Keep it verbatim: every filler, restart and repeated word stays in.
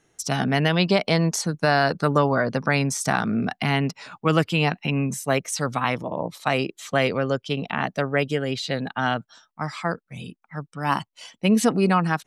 stem. And then we get into the the lower, the brainstem, and we're looking at things like survival, fight, flight. We're looking at the regulation of our heart rate, our breath, things that we don't have